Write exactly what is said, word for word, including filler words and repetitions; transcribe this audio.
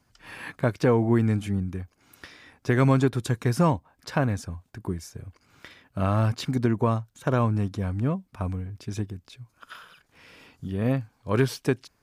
각자 오고 있는 중인데 제가 먼저 도착해서 차 안에서 듣고 있어요. 아, 친구들과 살아온 얘기하며 밤을 지새겠죠. 예, 어렸을 때